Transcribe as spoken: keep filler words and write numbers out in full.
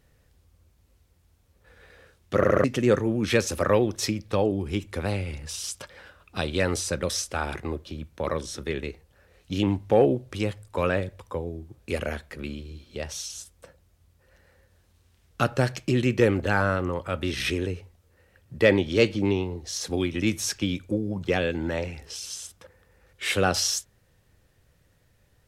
Prlitli růže z vroucí touhy kvést a jen se do stárnutí porozvili, jim poupě kolébkou i rakví jest. A tak i lidem dáno, aby žili, den jediný svůj lidský úděl nést. Šla